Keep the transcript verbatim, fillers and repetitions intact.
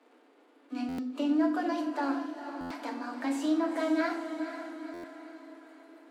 何言ってんのこの人、頭おかしいのかな。